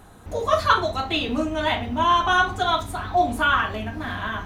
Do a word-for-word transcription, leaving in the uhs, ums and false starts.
กูก็ทำปกติมึงอะไรเป็นบ้าบ้ามึงจะมาสะองศาสตร์เลยนักหนา